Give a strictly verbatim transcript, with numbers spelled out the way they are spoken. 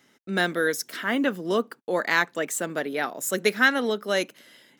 members kind of look or act like somebody else. Like, they kind of look like